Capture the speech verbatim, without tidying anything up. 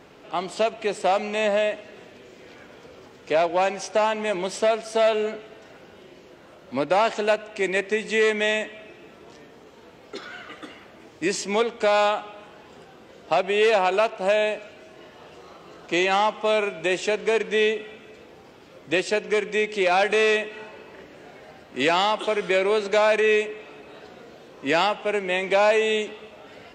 हम सब के सामने है कि अफगानिस्तान में मुसलसल मुदाखलत के नतीजे में इस मुल्क का अब ये हालत है कि यहाँ पर दहशतगर्दी दहशतगर्दी की आड़े, यहाँ पर बेरोज़गारी, यहाँ पर महंगाई,